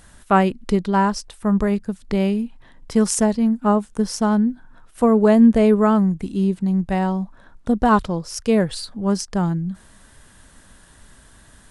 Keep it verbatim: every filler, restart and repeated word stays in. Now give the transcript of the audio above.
Fight did last from break of day till setting of the sun, for when they rung the evening bell, the battle scarce was done.